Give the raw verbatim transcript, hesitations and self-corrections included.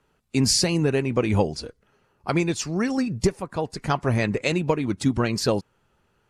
insane that anybody holds it. I mean, it's really difficult to comprehend anybody with two brain cells